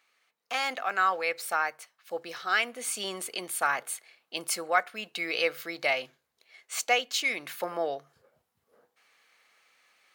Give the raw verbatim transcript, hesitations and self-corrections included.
and on our website for behind-the-scenes insights into what we do every day. Stay tuned for more.